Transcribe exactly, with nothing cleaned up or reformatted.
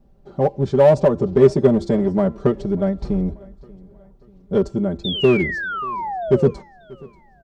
we should all start with a basic understanding of my approach to the nineteen uh, to the nineteen thirties. If the